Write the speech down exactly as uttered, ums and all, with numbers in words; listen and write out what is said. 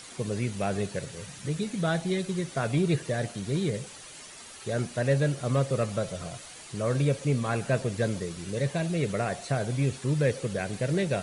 को मज़ीद वाज़ेह कर दे। देखिए कि बात यह है कि जो ताबीर इख्तियार की गई है कि अन तलदल अमत रब्बतहा, लौंडी अपनी मालका को जन्म देगी, मेरे ख्याल में ये बड़ा अच्छा अदबी उस्लूब है इसको बयान करने का।